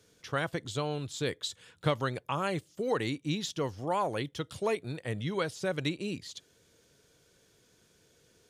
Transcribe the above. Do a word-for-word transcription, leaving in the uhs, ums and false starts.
Traffic Zone six, covering I forty east of Raleigh to Clayton and U S seventy east.